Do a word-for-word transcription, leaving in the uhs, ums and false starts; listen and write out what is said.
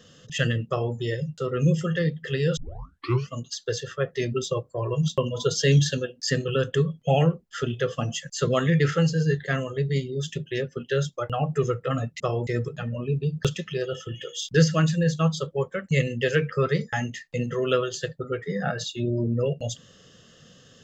in Power B I. The remove filter, it clears from the specified tables or columns, almost the same similar similar to all filter functions. So only difference is it can only be used to clear filters, but not to return a Power table. Can only be used to clear the filters. This function is not supported in direct query and in row level security, as you know most.